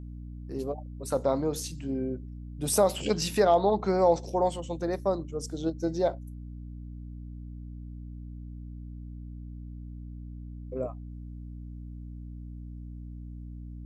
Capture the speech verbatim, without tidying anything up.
Et voilà, ça permet aussi de, de s'instruire différemment qu'en scrollant sur son téléphone. Tu vois ce que je veux te dire? Voilà.